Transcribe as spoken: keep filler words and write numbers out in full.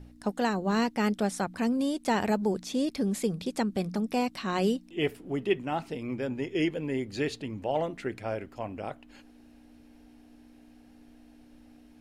เขากล่าวว่าการตรวจสอบครั้งนี้จะระบุชี้ถึงสิ่งที่จำเป็นต้องแก้ไข If we did nothing, then the, even the existing voluntary code of conduct